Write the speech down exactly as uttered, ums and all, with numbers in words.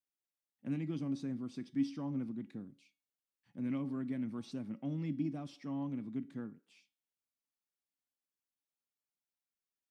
And then he goes on to say in verse six, be strong and of a good courage. And then over again in verse seven, only be thou strong and of a good courage.